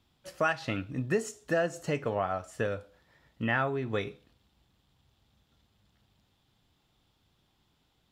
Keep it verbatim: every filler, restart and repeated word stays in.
It's flashing. This does take a while, so now we wait.